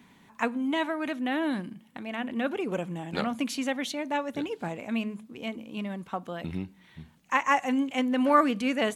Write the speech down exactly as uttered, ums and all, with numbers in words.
I never would have known. I mean, I, nobody would have known. No. I don't think she's ever shared that with yeah. anybody. I mean, in, you know, in public. Mm-hmm. I, I, and, and the more we do this,